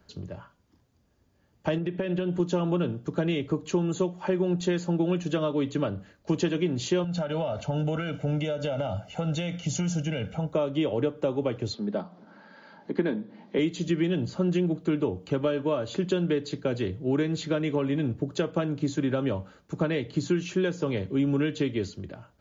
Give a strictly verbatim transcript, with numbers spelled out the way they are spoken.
반디펜 전 부차관보는 북한이 극초음속 활공체 성공을 주장하고 있지만 구체적인 시험 자료와 정보를 공개하지 않아 현재 기술 수준을 평가하기 어렵다고 밝혔습니다. 그는 에이치지비는 선진국들도 개발과 실전 배치까지 오랜 시간이 걸리는 복잡한 기술이라며 북한의 기술 신뢰성에 의문을 제기했습니다.